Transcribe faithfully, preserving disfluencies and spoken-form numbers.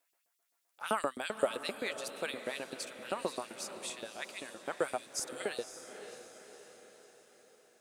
I don't remember. I think we were just putting random instrumentals on or some shit. I can't even remember how it started.